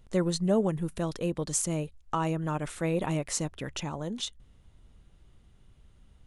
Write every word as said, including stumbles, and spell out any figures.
There was no one who felt able to say, "I am not afraid, I accept your challenge."